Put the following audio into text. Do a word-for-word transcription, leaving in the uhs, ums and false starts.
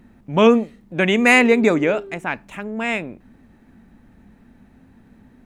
มึงเดี๋ยวนี้แม่เลี้ยงเดี่ยวเยอะไอสัตว์ช่างแม่ง